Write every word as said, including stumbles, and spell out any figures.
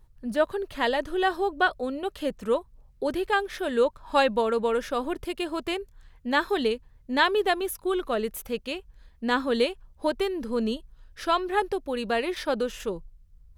যখন খেলাধুলা হোক বা অন্য ক্ষেত্র, অধিকাংশ লোক হয় বড় বড় শহর থেকে হতেন, নাহলে নামিদামি স্কুল কলেজ থেকে, নাহলে হতেন ধনী, সম্ভ্রান্ত পরিবারের সদস্য।